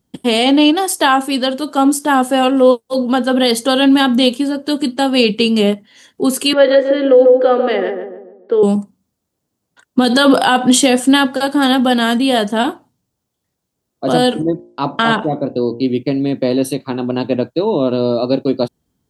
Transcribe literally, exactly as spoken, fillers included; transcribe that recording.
है नहीं ना स्टाफ, इधर तो कम स्टाफ है और लोग मतलब रेस्टोरेंट में आप देख ही सकते हो कितना वेटिंग है, उसकी वजह से लोग कम है। तो मतलब आप शेफ ने आपका खाना बना दिया था अच्छा, पर। तो मैं आप आप क्या आ, करते हो कि वीकेंड में पहले से खाना बना के रखते हो और अ, अगर कोई